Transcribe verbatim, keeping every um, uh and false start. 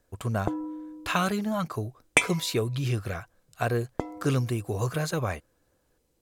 सावथुना थारैनो आंखौ खोमसिआव गिहोग्रा आरो गोलोमदै गहोग्रा जाबाय।